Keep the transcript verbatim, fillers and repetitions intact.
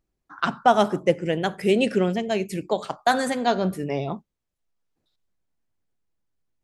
아빠가 그때 그랬나? 괜히 그런 생각이 들 것 같다는 생각은 드네요.